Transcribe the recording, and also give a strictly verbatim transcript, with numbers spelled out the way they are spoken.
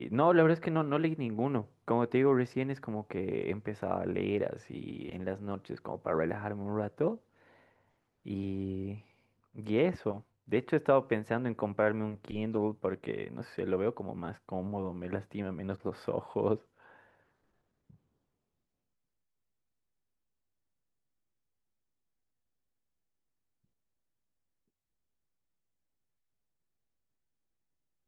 No, la verdad es que no, no leí ninguno. Como te digo, recién es como que empezaba a leer así en las noches como para relajarme un rato. Y, y eso. De hecho, he estado pensando en comprarme un Kindle porque, no sé, lo veo como más cómodo, me lastima menos los ojos.